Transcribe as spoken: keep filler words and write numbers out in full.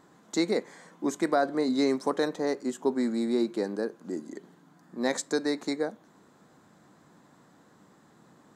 ठीक है। उसके बाद में ये इम्पोर्टेंट है, इसको भी वी वी आई के अंदर दीजिए। नेक्स्ट देखिएगा,